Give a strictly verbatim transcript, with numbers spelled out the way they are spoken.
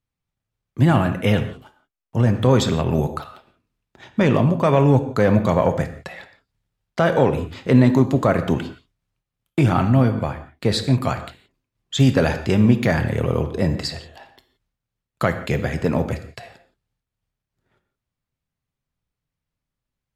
Minä olen Ella. Olen toisella luokalla. Meillä on mukava luokka ja mukava opettaja. Tai oli, ennen kuin Pukari tuli. Ihan noin vain, kesken kaiken. Siitä lähtien mikään ei ole ollut entisellään. Kaikkein vähiten opettaja.